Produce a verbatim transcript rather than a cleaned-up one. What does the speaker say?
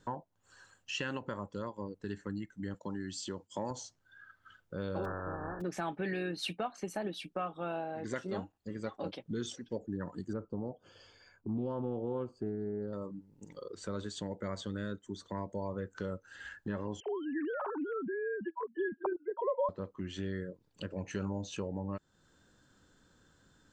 chez un opérateur euh, téléphonique bien connu ici en France. Euh, Donc c'est un peu le support, c'est ça, le support euh, exactement, client exactement. Okay. Le support client, exactement. Moi, mon rôle, c'est, euh, c'est la gestion opérationnelle, tout ce qui a rapport avec euh, les ressources que j'ai éventuellement sur mon